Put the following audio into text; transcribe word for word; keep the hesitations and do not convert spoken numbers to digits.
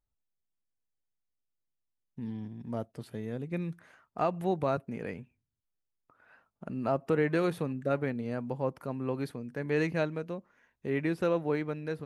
हम्म बात तो सही है, लेकिन अब वो बात नहीं रही। अब तो रेडियो कोई सुनता भी नहीं है, बहुत कम लोग ही सुनते हैं मेरे ख्याल में तो। रेडियो सब अब वही बंदे